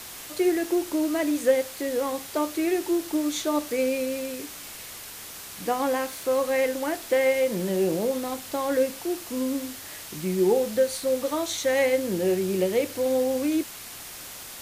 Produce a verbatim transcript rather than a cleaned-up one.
Entends-tu le coucou, ma Lisette, entends-tu le coucou chanter? Dans la forêt lointaine, on entend le coucou. Du haut de son grand chêne, il répond oui.